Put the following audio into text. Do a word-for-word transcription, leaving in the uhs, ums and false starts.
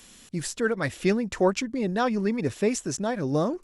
You've stirred up my feeling, tortured me, and now you leave me to face this night alone?